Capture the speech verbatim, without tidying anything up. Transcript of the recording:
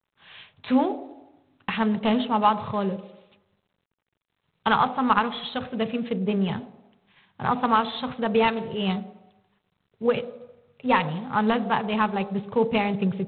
تو احنا ما بنتكلمش مع بعض خالص. انا اصلا ما اعرفش الشخص ده فين في الدنيا، انا اصلا ما اعرفش الشخص ده بيعمل ايه، و يعني unless بقى they have like this co-parenting